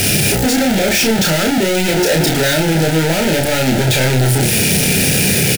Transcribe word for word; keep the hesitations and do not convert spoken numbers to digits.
It was an emotional time being at the ground with everyone, and everyone returned with